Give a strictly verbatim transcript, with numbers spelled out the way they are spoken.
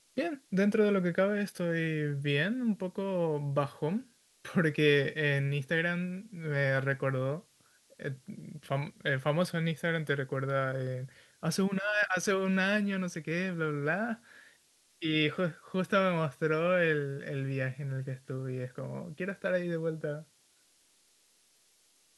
Bien, dentro de lo que cabe estoy bien, un poco bajón, porque en Instagram me recordó, eh, fam- el famoso en Instagram te recuerda eh, hace una, hace un año, no sé qué, bla, bla, bla, y ju- justo me mostró el, el viaje en el que estuve y es como, quiero estar ahí de vuelta.